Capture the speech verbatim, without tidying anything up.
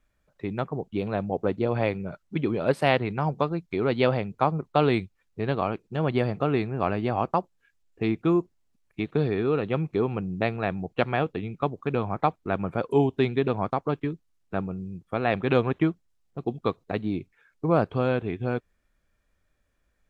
thì nó có một dạng là một là giao hàng, ví dụ như ở xa thì nó không có cái kiểu là giao hàng có có liền, thì nó gọi là, nếu mà giao hàng có liền nó gọi là giao hỏa tốc. Thì cứ chị cứ hiểu là giống kiểu mình đang làm một trăm áo, tự nhiên có một cái đơn hỏa tốc là mình phải ưu tiên cái đơn hỏa tốc đó trước, là mình phải làm cái đơn đó trước. Nó cũng cực, tại vì lúc đó là thuê thì thuê